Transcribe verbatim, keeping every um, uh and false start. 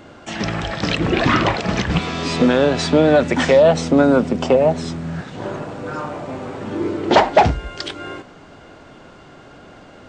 Smooth, smooth at the cast, smooth at the cast.